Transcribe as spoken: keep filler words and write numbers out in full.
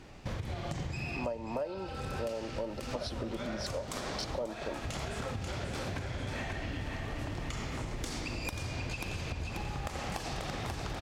My mind ran on the possibilities of quantum.